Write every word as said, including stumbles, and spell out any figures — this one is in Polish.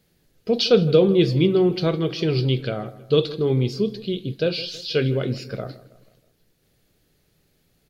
"Podszedł do mnie z miną czarnoksiężnika, dotknął mi sutki i też strzeliła iskra."